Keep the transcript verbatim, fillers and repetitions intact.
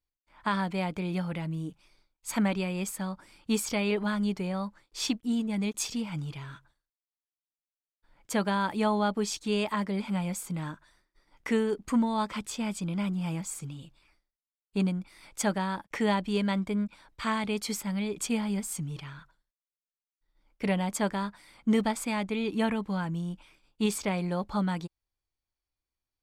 아합의 아들 여호람이 사마리아에서 이스라엘 왕이 되어 십이 년을 치리하니라. 저가 여호와 보시기에 악을 행하였으나 그 부모와 같이 하지는 아니하였으니 이는 저가 그 아비에 만든 바알의 주상을 제하였음이라. 그러나 저가 느밧의 아들 여로보암이 이스라엘로 범하기